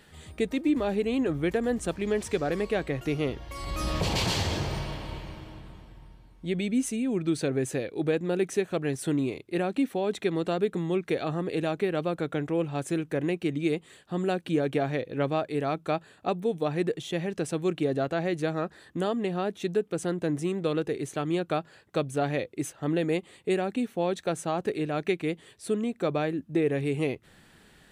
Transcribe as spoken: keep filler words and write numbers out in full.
कि तिब्बी माहिरीन vitamin supplements के बारे में क्या कहते हैं। ये बीबीसी उर्दू सर्विस है। उबैद मलिक से खबरें सुनिए। इराकी फौज के मुताबिक मुल्क के अहम इलाके रवा का कंट्रोल हासिल करने के लिए हमला किया गया है। रवा इराक का अब वो वाहिद शहर तस्वुर किया जाता है जहां नाम नेहाद शिद्दत पसंद तंजीम दौलत इस्लामिया का कब्जा है। इस हमले में इराकी फौज का साथ इलाके के सुन्नी कबाइल दे रहे हैं।